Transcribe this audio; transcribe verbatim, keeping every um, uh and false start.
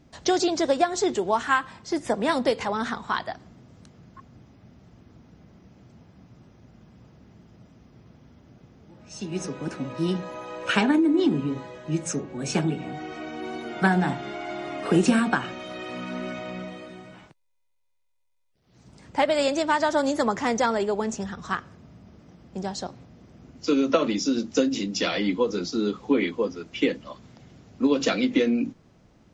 究竟这个央视主播哈是怎么样对台湾喊话的？系与祖国统一，台湾的命运与祖国相连。湾湾，回家吧。台北的严进发教授，你怎么看这样的一个温情喊话？严教授，这个到底是真情假意，或者是会或者骗哦？如果讲一边